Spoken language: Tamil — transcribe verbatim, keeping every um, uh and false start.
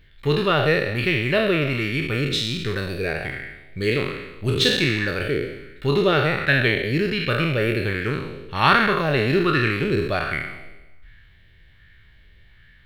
பொதுவாக மிக இளம் வயதிலேயே பயிற்சியை தொடங்குகிறார்கள். மேலும் உச்சத்தில் உள்ளவர்கள் பொதுவாக தங்கள் இறுதி பதின் வயதுகளிலும் ஆரம்பகால இருபதுகளிலும் இருப்பார்கள்.